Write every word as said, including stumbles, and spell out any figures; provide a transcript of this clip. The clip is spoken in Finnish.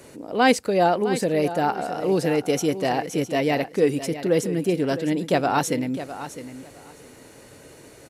laiskoja, luusereita, luusereita ja sietää, sietää jäädä köyhiksi. Tulee sellainen tietynlaatuinen ikävä asenne.